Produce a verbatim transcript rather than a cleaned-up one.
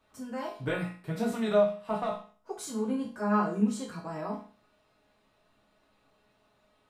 같은데? 네, 괜찮습니다. 하하. 혹시 모르니까 의무실 가봐요.